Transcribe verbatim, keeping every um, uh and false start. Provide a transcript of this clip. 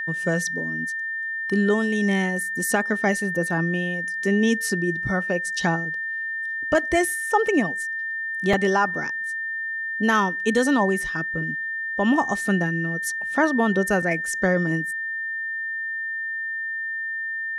of firstborns. The loneliness, the sacrifices that are made, the need to be the perfect child. But there's something else. You're the lab rat. Now, it doesn't always happen, but more often than not, firstborn daughters are experiments.